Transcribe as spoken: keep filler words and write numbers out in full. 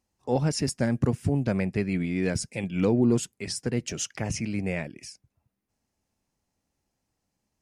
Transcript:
Hojas están profundamente divididas en lóbulos estrechos casi lineales.